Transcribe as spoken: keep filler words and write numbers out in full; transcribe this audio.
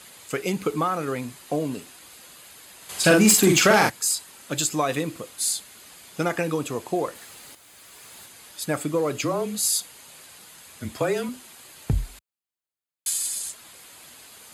for input monitoring only. So now these three tracks are just live inputs. They're not going to go into record. So now if we go to our drums and play them,